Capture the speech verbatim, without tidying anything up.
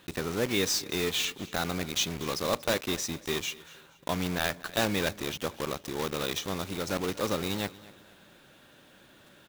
ez az egész, és utána meg is indul az alapfelkészítés, aminek elméleti és gyakorlati oldala is vannak. Igazából itt az a lényeg,